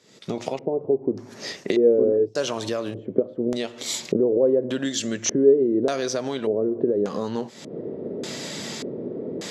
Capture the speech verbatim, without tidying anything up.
Donc franchement trop cool. Et euh, ça j'en garde une super souvenir. Le Royal Deluxe je me tuais et là récemment ils l'ont rajouté là il y a un an.